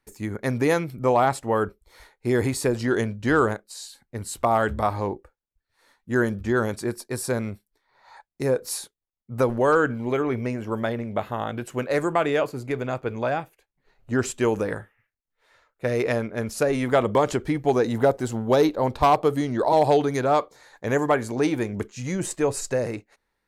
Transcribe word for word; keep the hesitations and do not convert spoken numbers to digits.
with you. And then the last word here, he says, your endurance inspired by hope. Your endurance, it's it's an it's the word literally means remaining behind. It's when everybody else has given up and left, you're still there. Okay, and, and say you've got a bunch of people that you've got this weight on top of you and you're all holding it up and everybody's leaving, but you still stay.